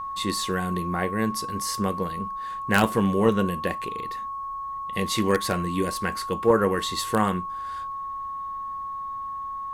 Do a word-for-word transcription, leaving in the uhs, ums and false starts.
issues surrounding migrants and smuggling now for more than a decade. And she works on the U S Mexico border where she's from.